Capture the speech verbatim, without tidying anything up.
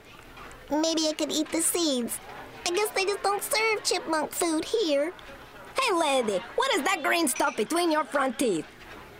Maybe I could eat the seeds. I guess they just don't serve chipmunk food here. Hey, lady, what is that green stuff between your front teeth?